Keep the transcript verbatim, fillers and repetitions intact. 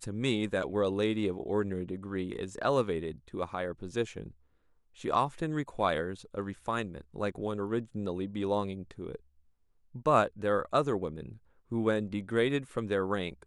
to me that where a lady of ordinary degree is elevated to a higher position, she often requires a refinement like one originally belonging to it. But there are other women who, when degraded from their rank,